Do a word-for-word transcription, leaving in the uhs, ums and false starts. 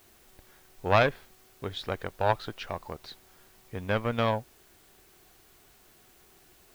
Life was like a box of chocolates. You never know